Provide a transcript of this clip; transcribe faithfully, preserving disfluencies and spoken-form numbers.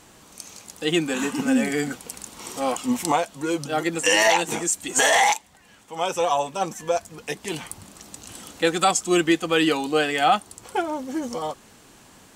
Det hindrer litt når jeg går. For meg... Jeg har ikke nesten ikke spist. For meg så er det alderen som er ekkel. Ok, jeg skal ta en stor bit og bare YOLO hele greia. Ja, fy faen.